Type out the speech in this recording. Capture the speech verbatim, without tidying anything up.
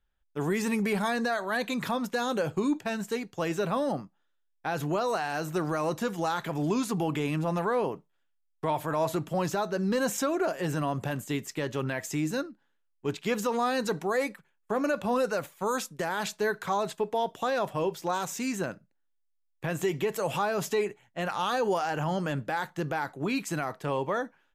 The reasoning behind that ranking comes down to who Penn State plays at home, as well as the relative lack of losable games on the road. Crawford also points out that Minnesota isn't on Penn State's schedule next season, which gives the Lions a break from an opponent that first dashed their college football playoff hopes last season. Penn State gets Ohio State and Iowa at home in back-to-back weeks in October,